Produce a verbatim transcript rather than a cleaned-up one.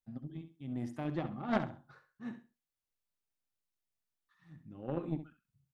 en esta llamada. No,